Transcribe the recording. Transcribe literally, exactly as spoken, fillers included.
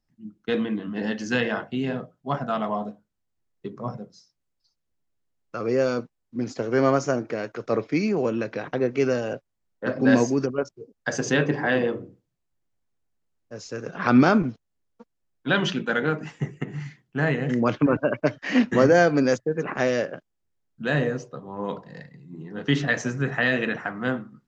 كان من من اجزاء يعني، هي واحده على بعضها، تبقى واحده بس. طب هي بنستخدمها مثلا ك- كترفيه ولا كحاجة كده تكون ده أس- موجودة بس؟ اساسيات الحياه يا ابني. بس حمام؟ لا مش للدرجات دي. لا يا اخي. ما ما ده من أساسيات الحياة. لا يا اسطى، ما هو يعني ما فيش اساسيات الحياه غير الحمام.